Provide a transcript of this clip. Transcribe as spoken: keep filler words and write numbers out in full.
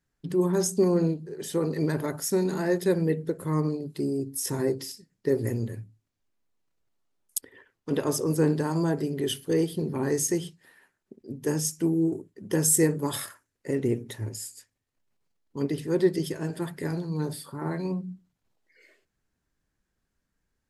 Du hast nun schon im Erwachsenenalter mitbekommen die Zeit der Wende. Und aus unseren damaligen Gesprächen weiß ich, dass du das sehr wach erlebt hast. Und ich würde dich einfach gerne mal fragen,